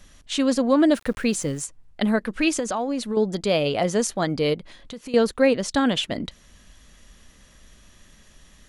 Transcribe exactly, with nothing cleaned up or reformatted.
She was a woman of caprices, and her caprices always ruled the day, as this one did, to Theo's great astonishment.